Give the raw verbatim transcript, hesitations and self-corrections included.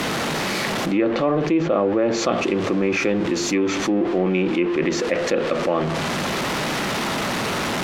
The authorities are aware such information is useful only if it is acted upon.